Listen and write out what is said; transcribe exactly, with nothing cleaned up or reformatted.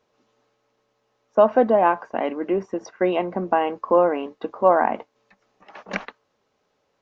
Sulfur dioxide reduces free and combined chlorine to chloride.